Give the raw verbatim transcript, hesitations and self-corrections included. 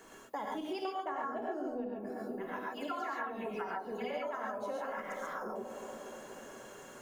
แต่ที่พี่ต้องการก็คือเงินคืนนะคะพี่ต้องการเงินคืนคือไม่ได้ต้องการเชื่ออาหารขาว